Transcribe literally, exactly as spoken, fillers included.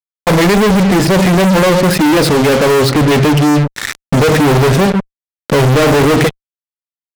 Comedy में फिर तीसरा सीजन थोड़ा उसका सीरियस हो गया था, वो उसके बेटे की डेथ की वजह से। तो इस बार देखो कि